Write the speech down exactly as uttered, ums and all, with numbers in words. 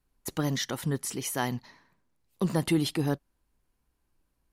Brennstoff nützlich sein. Und natürlich gehört